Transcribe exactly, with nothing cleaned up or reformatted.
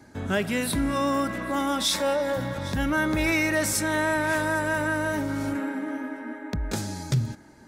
اگه زود باشه به من میرسن